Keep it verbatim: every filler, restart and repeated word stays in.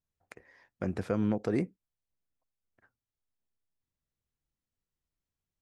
فانت فاهم النقطة دي؟